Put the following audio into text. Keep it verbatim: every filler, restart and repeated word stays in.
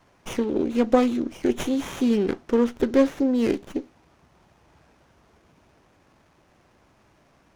Я боюсь очень сильно, просто до смерти.